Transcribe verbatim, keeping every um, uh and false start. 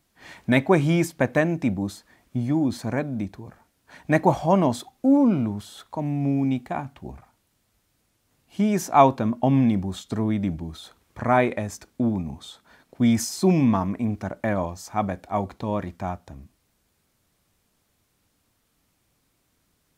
neque his petentibus ius redditur, neque honos ullus communicatur. His autem omnibus druidibus prae est unus, qui summam inter eos habet auctoritatem.